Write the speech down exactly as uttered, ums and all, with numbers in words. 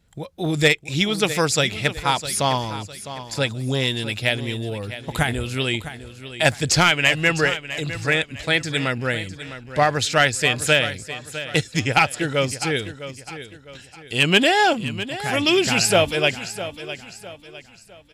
Well, they, he was the first like hip hop song to like win an Academy Award. Okay, and it was really at the time, and I remember it implanted in my brain. Barbra Streisand sang, "The Oscar goes to Eminem for Lose Yourself."